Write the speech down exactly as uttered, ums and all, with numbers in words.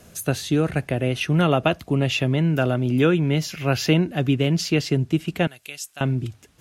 L'estació requereix un elevat coneixement de la millor i més recent evidència científica en aquest àmbit.